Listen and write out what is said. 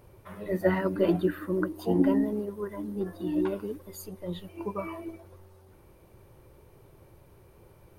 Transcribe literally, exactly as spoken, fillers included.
azahabwa igifungo kingana nibura n'igihe yari asigaje kubaho